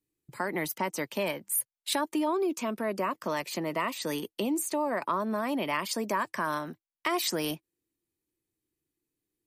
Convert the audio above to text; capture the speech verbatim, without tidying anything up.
Partners' pets or kids. Shop the all-new Tempur-Adapt collection at Ashley, in-store or online at ashley dot com. Ashley.